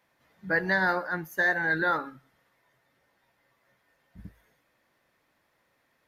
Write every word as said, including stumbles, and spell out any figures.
But now I'm sad and alone.